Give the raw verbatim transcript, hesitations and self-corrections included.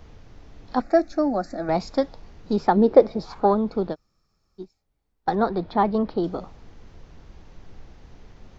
After Cho was arrested, he submitted his phone to the police, but not the charging cable.